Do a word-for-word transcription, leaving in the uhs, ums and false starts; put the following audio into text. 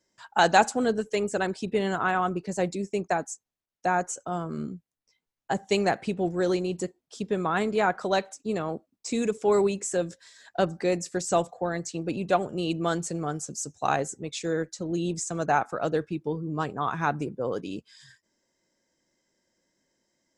Uh, that's one of the things that I'm keeping an eye on, because I do think that's, that's um, a thing that people really need to keep in mind. Yeah. Collect, you know, two to four weeks of, of goods for self-quarantine, but you don't need months and months of supplies. Make sure to leave some of that for other people who might not have the ability.